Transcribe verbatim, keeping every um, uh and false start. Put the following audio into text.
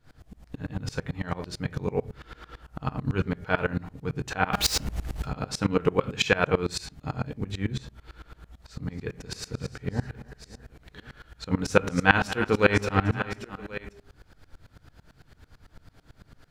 in a second here. I'll just make a little um, rhythmic pattern with the taps, uh, similar to what the shadows uh, would use. So let me get this set up here. So I'm going to set the master delay time